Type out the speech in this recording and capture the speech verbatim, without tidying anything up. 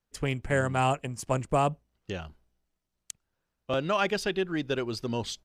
between Paramount and SpongeBob. Yeah. Uh, no, I guess I did read that it was the most